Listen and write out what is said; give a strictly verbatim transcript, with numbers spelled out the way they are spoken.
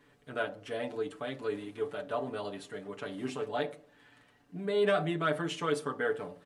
and that jangly twangly that you get with that double melody string, which I usually like, may not be my first choice for baritone.